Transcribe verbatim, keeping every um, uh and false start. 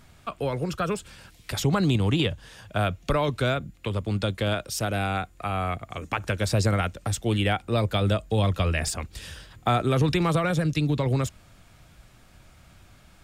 o alguns casos que sumen minoria, eh, però que tot apunta que serà eh, el pacte que s'ha generat escollirà l'alcalde o alcaldessa. Eh, les últimes hores hem tingut algunes